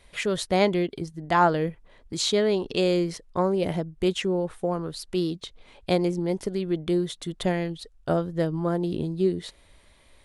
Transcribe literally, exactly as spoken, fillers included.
actual standard is the dollar. The shilling is only a habitual form of speech and is mentally reduced to terms of the money in use.